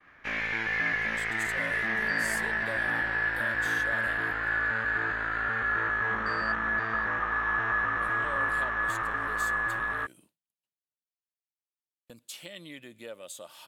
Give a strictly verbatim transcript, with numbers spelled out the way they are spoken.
Used to say, sit down and shut up. And Lord, help us to listen to you. Continue to give us a